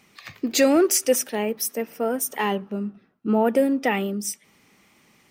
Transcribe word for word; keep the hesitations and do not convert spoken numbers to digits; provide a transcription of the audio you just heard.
Jones describes their first album, "Modern Times".